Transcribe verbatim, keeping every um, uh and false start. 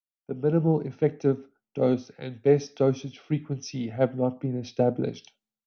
The minimal effective dose and best dosage frequency have not been established.